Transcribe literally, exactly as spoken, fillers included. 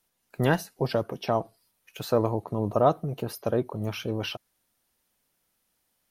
— Князь уже почав! — щосили гукнув до ратників старий конюший Вишата.